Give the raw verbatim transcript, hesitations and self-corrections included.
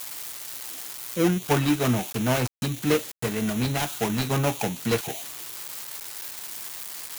Un polígono que no es simple se denomina polígono complejo.